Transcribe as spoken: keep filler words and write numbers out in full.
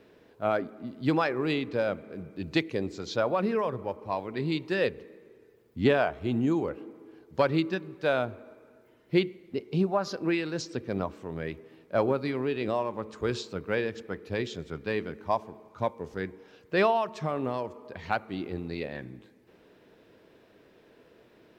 Uh, you might read uh, Dickens and say, well, he wrote about poverty. He did. Yeah, he knew it. But he didn't, uh, he, he wasn't realistic enough for me. Uh, whether you're reading Oliver Twist or Great Expectations or David Copper, Copperfield, they all turn out happy in the end.